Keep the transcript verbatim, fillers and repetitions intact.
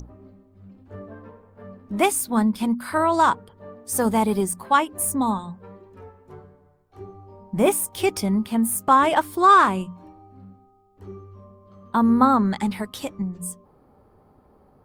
This one can curl up so that it is quite small. This kitten can spy a fly. A mom and her kittens.